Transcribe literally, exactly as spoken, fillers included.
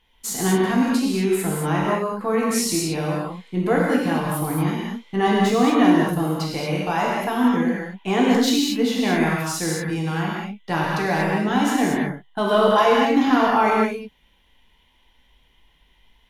And I'm coming to you from Live Oak Recording Studio in Berkeley, California, and I'm joined on the phone today by the founder and the Chief Visionary Officer of B N I, Doctor Ivan Misner. Hello, Ivan. How are you?